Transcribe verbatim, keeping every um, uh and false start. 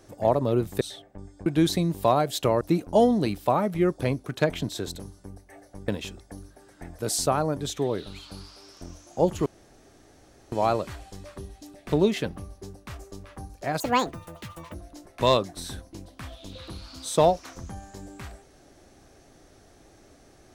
automotive fix. Introducing five star, the only five-year paint protection system. Finishes. The Silent Destroyers. Ultraviolet. Pollution. Acid rain. Bugs. Salt.